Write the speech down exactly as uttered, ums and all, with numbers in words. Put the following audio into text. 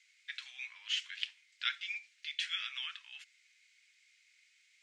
Bedrohung aussprechen. Da ging die Tür erneut auf.